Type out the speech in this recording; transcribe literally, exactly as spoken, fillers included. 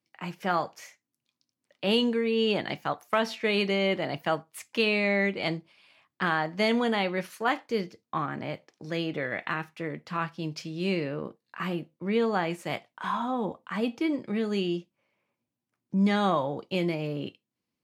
I felt angry and I felt frustrated and I felt scared. And uh, then when I reflected on it later after talking to you, I realized that, oh, I didn't really know in a